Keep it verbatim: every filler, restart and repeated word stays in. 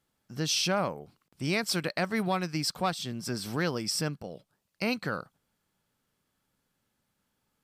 the show? The answer to every one of these questions is really simple. Anchor.